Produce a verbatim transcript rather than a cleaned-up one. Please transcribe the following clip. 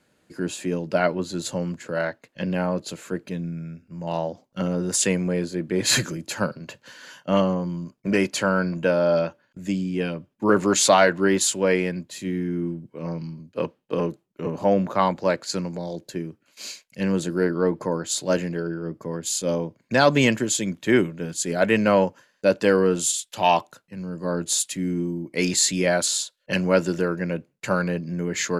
Bakersfield, that was his home track, and now it's a freaking mall. Uh, the same way as they basically turned. Um, they turned uh, the uh, Riverside Raceway into um, a, a, a home complex in a mall too. And it was a great road course, legendary road course. So that'll be interesting too to see. I didn't know that there was talk in regards to A C S and whether they're going to turn it into a short